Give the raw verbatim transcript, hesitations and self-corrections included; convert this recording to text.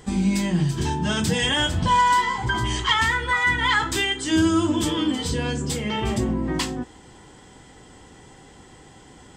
The bitter bad and that happy tune is just here.